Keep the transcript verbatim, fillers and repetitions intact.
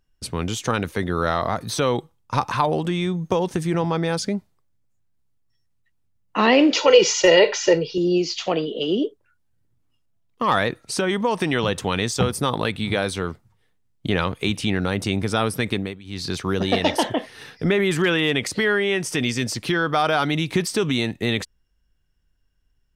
This one, just trying to figure out. So h how old are you both, if you don't mind me asking? I'm twenty-six and he's twenty-eight. All right. So you're both in your late twenties. So it's not like you guys are, you know, eighteen or nineteen. Because I was thinking maybe he's just really inex maybe he's really inexperienced and he's insecure about it. I mean, he could still be in inexperienced.